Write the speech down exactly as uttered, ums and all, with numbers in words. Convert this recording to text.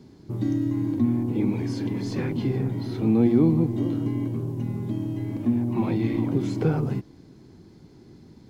И мысли всякие снуют моей усталой